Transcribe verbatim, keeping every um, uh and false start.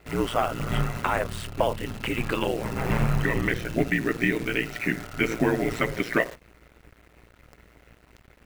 Your sons, I have spotted Kitty Galore. Your mission will be revealed at H Q. The square will self-destruct.